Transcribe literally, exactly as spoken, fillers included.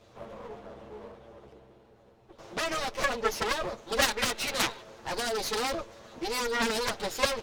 Bueno, acaban de llegar, mirá, mirá chino, acaban de llegar, vinieron de una manera especial.